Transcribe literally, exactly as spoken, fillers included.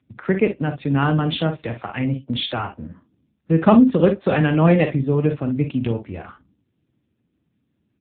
Cricket-Nationalmannschaft der Vereinigten Staaten. Willkommen zurück zu einer neuen Episode von Wikidopia.